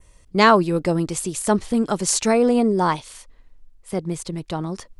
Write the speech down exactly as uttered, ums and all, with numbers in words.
"Now you are going to see something of Australian life," said Mister MacDonald.